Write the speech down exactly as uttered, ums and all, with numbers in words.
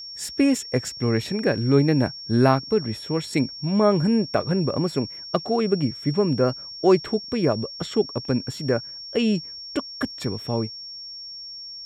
Space ꯑꯦꯛꯁꯄ꯭ꯂꯣꯔꯦꯁꯟꯒ ꯂꯣꯏꯅꯅ ꯂꯥꯛꯄ ꯔꯤꯁꯣꯔꯁꯁꯤꯡ ꯃꯥꯡꯍꯟ-ꯇꯥꯛꯍꯟꯕ ꯑꯃꯁꯨꯡ ꯑꯀꯣꯏꯕꯒꯤ ꯐꯤꯚꯝꯗ ꯑꯣꯏꯊꯣꯛꯄ ꯌꯥꯕ ꯑꯁꯣꯛ-ꯑꯄꯟ ꯑꯁꯤꯗ ꯑꯩ ꯇꯨꯀꯠꯆꯕ ꯐꯥꯎꯏ꯫